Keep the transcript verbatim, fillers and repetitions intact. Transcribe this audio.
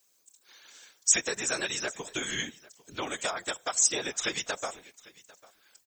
C'étaient des analyses à courte vue, dont le caractère partiel est très vite apparu.